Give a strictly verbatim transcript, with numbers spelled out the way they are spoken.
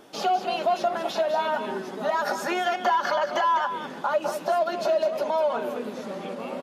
ראש הממשלה להחזיר את ההחלטה ההיסטורית של אתמול.